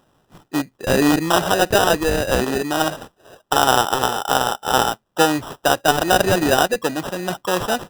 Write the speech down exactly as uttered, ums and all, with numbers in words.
más a la calle, ir más a, a, a, a constatar la realidad de cómo son las cosas